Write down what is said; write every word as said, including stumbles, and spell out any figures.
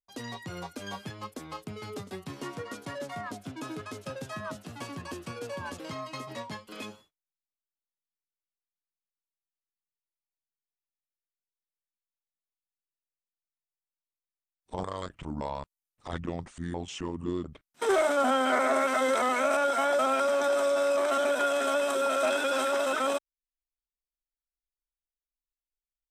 Arcturus, I don't feel so good.